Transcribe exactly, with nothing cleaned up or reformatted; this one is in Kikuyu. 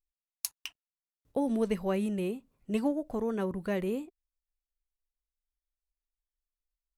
Ũmũthĩ hwaĩ-inĩ nĩ gũgũkorwo na ũrugarĩ